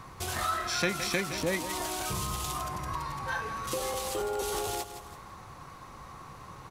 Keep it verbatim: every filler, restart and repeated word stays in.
Shake, shake, shake.